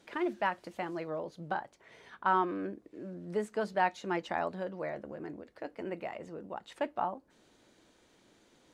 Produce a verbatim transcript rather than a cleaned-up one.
kind of back to family roles, but um, this goes back to my childhood where the women would cook and the guys would watch football.